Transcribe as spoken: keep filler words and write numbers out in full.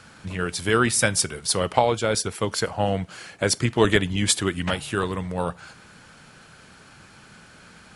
here. It's very sensitive. So I apologize to the folks at home. As people are getting used to it, you might hear a little more